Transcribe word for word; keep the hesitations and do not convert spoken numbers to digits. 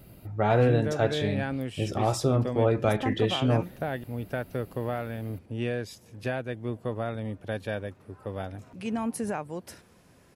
rather than touching is also employed by traditional... Tak, mój tato kowalem jest, dziadek był kowalem i pradziadek był kowalem. Ginący zawód.